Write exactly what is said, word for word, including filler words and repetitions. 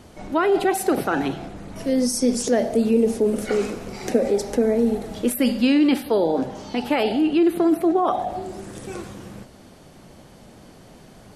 Why are you dressed all funny? Because it's like the uniform for its parade. It's the uniform. OK, uniform for what?